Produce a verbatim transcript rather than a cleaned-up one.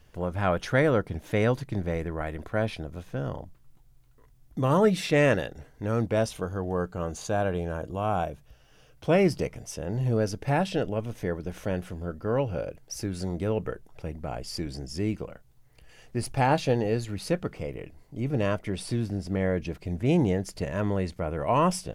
of how a trailer can fail to convey the right impression of a film. Molly Shannon, known best for her work on Saturday Night Live, plays Dickinson, who has a passionate love affair with a friend from her girlhood, Susan Gilbert, played by Susan Ziegler. This passion is reciprocated, even after Susan's marriage of convenience to Emily's brother Austin,